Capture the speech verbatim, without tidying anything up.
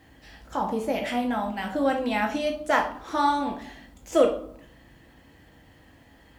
ของพิเศษให้น้องนะคือวันนี้พี่จัดห้องสุด